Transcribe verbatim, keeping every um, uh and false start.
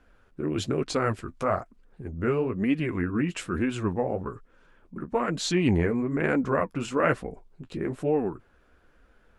There was no time for thought, and Bill immediately reached for his revolver. But upon seeing him, the man dropped his rifle and came forward.